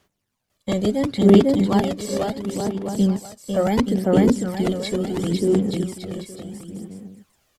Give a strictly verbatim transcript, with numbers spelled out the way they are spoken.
I didn't read what's in parentheses due to laziness.